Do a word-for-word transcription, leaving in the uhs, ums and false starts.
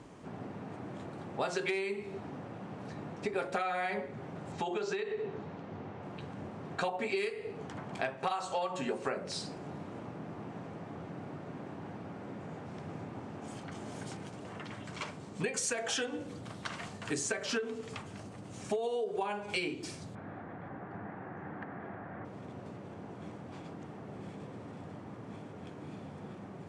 Once again, take your time, focus it, copy it, and pass on to your friends. Next section is section four one eight.